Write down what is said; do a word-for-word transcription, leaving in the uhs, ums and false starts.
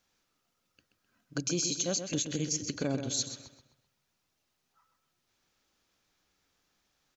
где сейчас плюс тридцать градусов?